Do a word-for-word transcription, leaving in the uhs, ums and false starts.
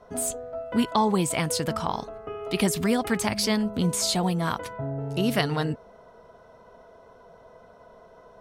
We always answer the call because real protection means showing up, even when